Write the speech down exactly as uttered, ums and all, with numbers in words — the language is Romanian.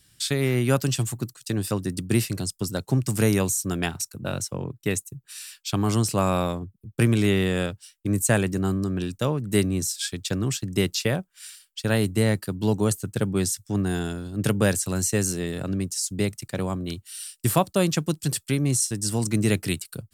Și eu atunci am făcut cu tine un fel de debriefing, am spus, da, cum tu vrei el să numească, da, sau chestii. Și am ajuns la primele inițiale din numele tău, Denis și Cenușă, D C, și era ideea că blogul ăsta trebuie să pună întrebări, să lanseze anumite subiecte care oamenii... De fapt, tu ai început printre primii să dezvolți gândirea critică.